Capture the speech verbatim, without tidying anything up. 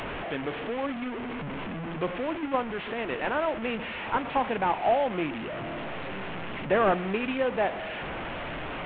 And before you, before you understand it, and I don't mean, I'm talking about all media. There are media that